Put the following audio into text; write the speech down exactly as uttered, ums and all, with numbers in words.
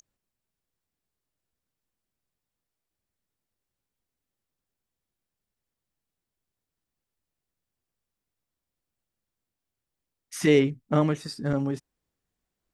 Sei, amo esse, amo